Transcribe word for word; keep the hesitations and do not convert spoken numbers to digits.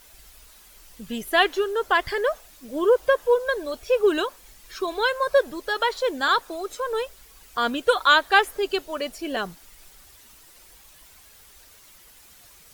ভিসার জন্য পাঠানো গুরুত্বপূর্ণ নথিগুলো সময় মতো দূতাবাসে না পৌঁছনোয় আমি তো আকাশ থেকে পড়েছিলাম।